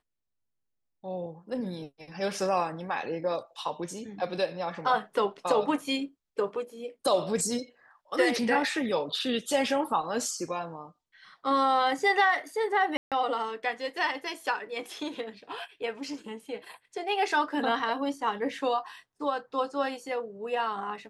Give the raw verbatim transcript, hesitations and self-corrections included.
哦，那你还又说到了你买了一个跑步机，嗯，哎，不对，那叫什么？啊，走走步呃，机，走步机，走步机。哦，那你平常对对。是有去健身房的习惯吗？呃，现在现在没有了，感觉在在小年轻一点的时候，也不是年轻人，就那个时候可能还会想着说做多做一些无氧啊什